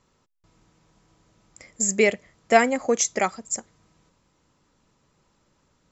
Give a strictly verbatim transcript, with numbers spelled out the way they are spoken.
сбер таня хочет трахаться